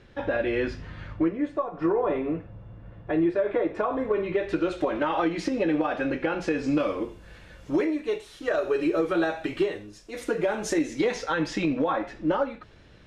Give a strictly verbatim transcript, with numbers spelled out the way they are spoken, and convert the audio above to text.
That is, when you start drawing and you say, okay, tell me when you get to this point. Now, are you seeing any white? And the gun says no. When you get here where the overlap begins, if the gun says, yes, I'm seeing white, now you